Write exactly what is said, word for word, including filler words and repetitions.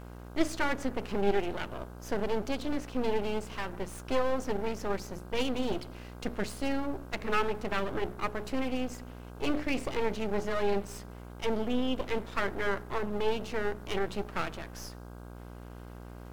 This starts at the community level so that Indigenous communities have the skills and resources they need to pursue economic development opportunities, increase energy resilience, and lead and partner on major energy projects.